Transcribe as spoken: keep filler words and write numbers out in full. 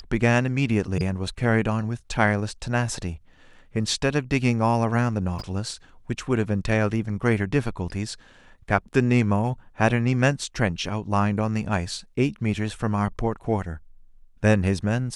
began immediately and was carried on with tireless tenacity. Instead of digging all around the Nautilus, which would have entailed even greater difficulties, Captain Nemo had an immense trench outlined on the ice, eight meters from our port quarter. Then his men